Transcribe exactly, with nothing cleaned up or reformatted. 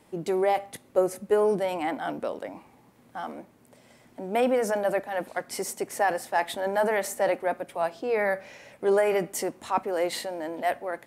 direct both building and unbuilding. Um, and maybe there's another kind of artistic satisfaction, another aesthetic repertoire here related to population and network.